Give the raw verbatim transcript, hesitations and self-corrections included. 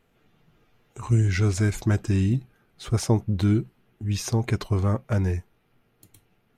Rue Joseph Mattei, soixante-deux, huit cent quatre-vingts Annay